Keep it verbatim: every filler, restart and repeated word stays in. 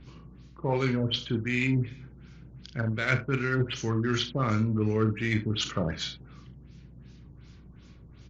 calling us to be ambassadors for your Son, the Lord Jesus Christ.